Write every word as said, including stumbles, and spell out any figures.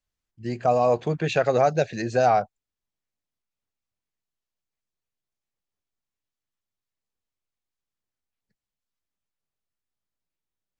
دي كانوا على طول بيشغلوها لنا في الإذاعة.